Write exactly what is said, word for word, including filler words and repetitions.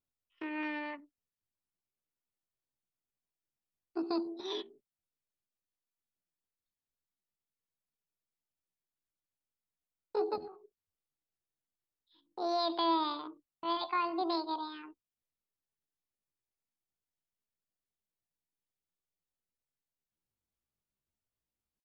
हम्म। ये तो है। वैसे कौन सी देख रहे हैं आप?